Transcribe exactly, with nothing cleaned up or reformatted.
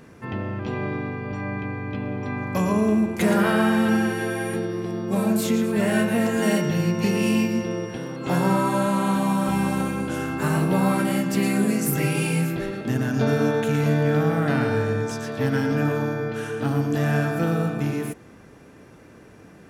Oh God, won't you ever let me be? All I wanna do is leave. Then I look in your eyes and I know I'll never be